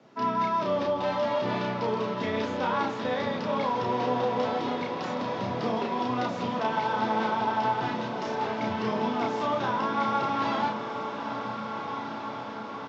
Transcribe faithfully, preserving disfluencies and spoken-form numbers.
Porque estás lejos, como las horas, como las horas.